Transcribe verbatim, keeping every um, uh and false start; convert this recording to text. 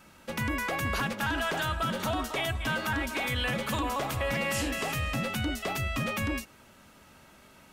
भतार जब ठोके त लागिल खोखे।